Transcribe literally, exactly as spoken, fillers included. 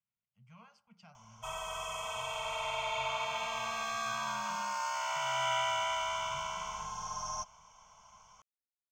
Yo he escuchado.